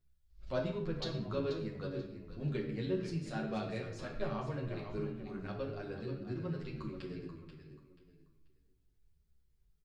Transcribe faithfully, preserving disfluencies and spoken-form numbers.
பதிவு பெற்ற முகவர் என்பது உங்கள் எல் எல் சி சார்பாக சட்ட ஆவணங்களை பெறும் ஒரு நபர் அல்லது நிறுவனத்தை குறிக்கிறது.